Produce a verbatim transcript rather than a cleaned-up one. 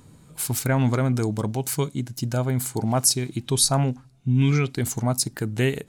в реално време да я обработва и да ти дава информация, и то само нужната информация къде